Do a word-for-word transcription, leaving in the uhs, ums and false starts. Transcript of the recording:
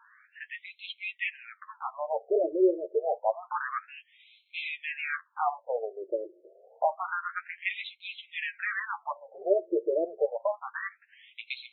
que se dan como